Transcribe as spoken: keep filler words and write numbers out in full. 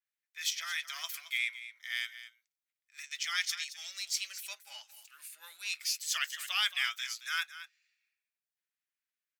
this Giant-Dolphin game, and the, the Giants are the only team in football through four weeks, sorry, through five now, that's not